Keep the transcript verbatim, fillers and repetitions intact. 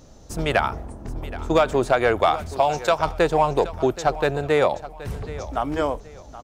습니다. 추가 조사 결과 성적 학대 정황도 포착됐는데요. 남녀